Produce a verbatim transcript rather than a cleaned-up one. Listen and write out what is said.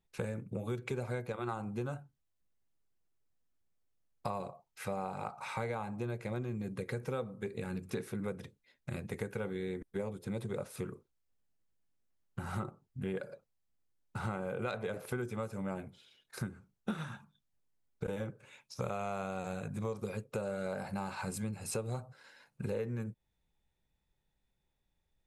فاهم؟ وغير كده حاجة كمان عندنا. اه، فحاجة عندنا كمان ان الدكاترة ب... يعني بتقفل بدري. يعني الدكاترة بي... بياخدوا تيمات وبيقفلوا. بي... لا، بيقفلوا تيماتهم يعني. فاهم؟ فدي برضه حتة احنا حاسبين حسابها، لان